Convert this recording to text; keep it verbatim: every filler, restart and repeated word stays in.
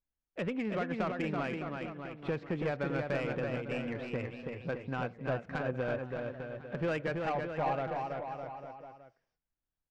I think it's Microsoft being like, like just because you have M F A doesn't mean you're safe. That's not, that's kind of the, I feel like that's how products